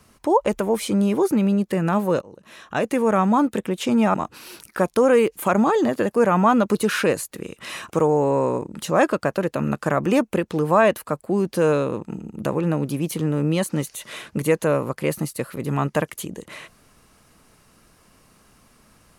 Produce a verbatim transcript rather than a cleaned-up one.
По — это вовсе не его знаменитые новеллы, а это его роман «Приключения Ама», который формально это такой роман о путешествии про человека, который там на корабле приплывает в какую-то довольно удивительную местность где-то в окрестностях, видимо, Антарктиды.